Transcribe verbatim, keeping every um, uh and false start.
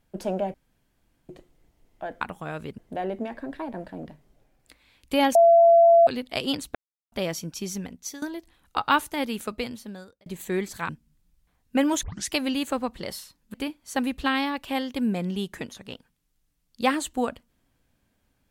Nu tænker jeg, at du rører ved den. Være lidt mere konkret omkring det. Det er altså lidt, at ens børn dager sin tissemand tidligt, og ofte er det i forbindelse med, at det føles rart. Men måske skal vi lige få på plads det, som vi plejer at kalde det mandlige kønsorgan. Jeg har spurgt,